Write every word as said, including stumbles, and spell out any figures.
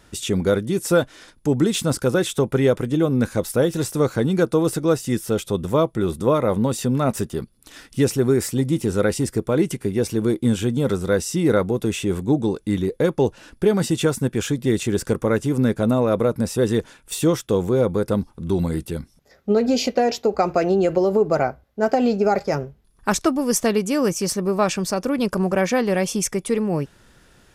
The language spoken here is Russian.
с чем гордиться, публично сказать, что при определенных обстоятельствах они готовы согласиться, что два плюс два равно семнадцати. Если вы следите за российской политикой, если вы инженер из России, работающий в Google или Apple, прямо сейчас напишите через корпоративные каналы обратной связи все, что вы об этом думаете. Многие считают, что у компании не было выбора. Наталья Геворкян. А что бы вы стали делать, если бы вашим сотрудникам угрожали российской тюрьмой?